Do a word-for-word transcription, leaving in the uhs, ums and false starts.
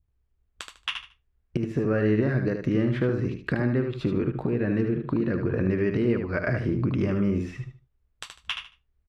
Eizooba riri ahagati y'enshozi kandi ebicu birikwera n'ebirikwiragura nibireebwa ahaiguru y'amaizi.